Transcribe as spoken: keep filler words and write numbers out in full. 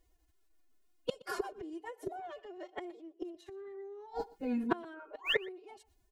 It could be. That's more like a, an internal um, yes,